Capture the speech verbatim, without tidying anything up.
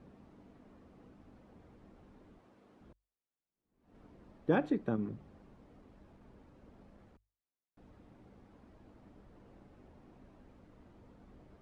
Gerçekten mi?